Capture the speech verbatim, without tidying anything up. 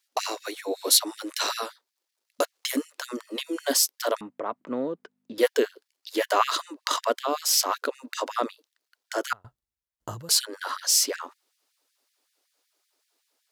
आवयोः सम्बन्धः अत्यन्तं निम्नस्तरं प्राप्नोत् यत् यदाहं भवता साकं भवामि तदा अवसन्नः स्याम्।